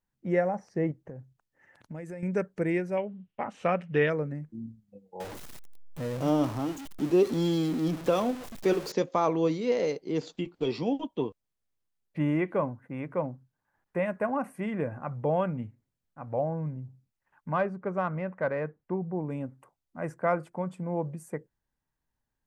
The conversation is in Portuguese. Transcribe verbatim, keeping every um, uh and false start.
e ela aceita, mas ainda presa ao passado dela, né? É. Uhum. E, de, e então, pelo que você falou aí, é, eles ficam juntos? Ficam, ficam. Tem até uma filha, a Bonnie, a Bonnie. Mas o casamento, cara, é turbulento. A Scarlett continua obcecada